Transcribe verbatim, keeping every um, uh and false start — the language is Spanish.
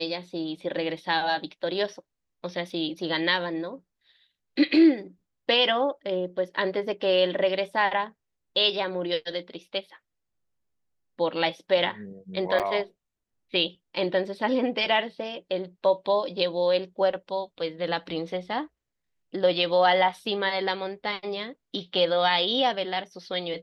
ella si, si regresaba victorioso, o sea, si, si ganaban, ¿no? Pero, eh, pues antes de que él regresara, ella murió de tristeza por la espera. Entonces, wow. sí, entonces al enterarse, el Popo llevó el cuerpo, pues, de la princesa, lo llevó a la cima de la montaña y quedó ahí a velar su sueño